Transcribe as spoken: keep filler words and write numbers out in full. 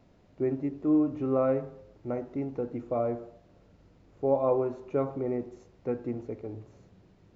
twenty two July nineteen thirty five four hours twelve minutes thirteen seconds